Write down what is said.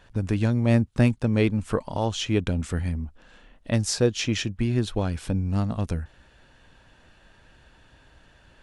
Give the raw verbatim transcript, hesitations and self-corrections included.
Then the young man thanked the maiden for all she had done for him, and said she should be his wife and none other.